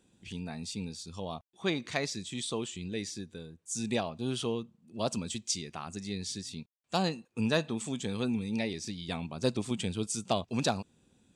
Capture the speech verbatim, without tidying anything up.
一群男性的时候啊，会开始去搜寻类似的资料，就是说我要怎么去解答这件事情。当然你在读父权，或者你们应该也是一样吧，在读父权说知道我们讲